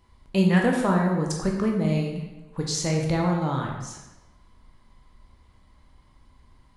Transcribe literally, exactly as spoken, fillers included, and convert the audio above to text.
Another fire was quickly made, which saved our lives.